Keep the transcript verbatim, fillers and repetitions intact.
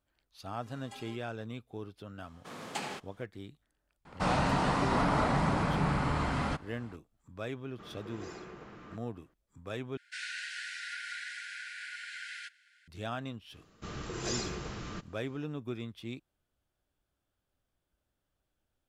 సాధన చెయ్యాలని కోరుతున్నాము. ఒకటి, రెండు, బైబిల్ చదువు. మూడు, బైబిల్ ధ్యానించు. ఐదు, బైబిలును గురించి